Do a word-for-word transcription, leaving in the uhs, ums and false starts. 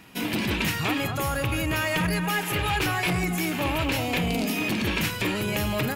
আমি তোর বিনা আর বাঁচব না এই জীবনে, তুই এমন